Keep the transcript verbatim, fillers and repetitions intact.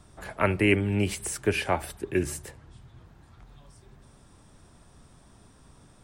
an dem nichts geschafft ist.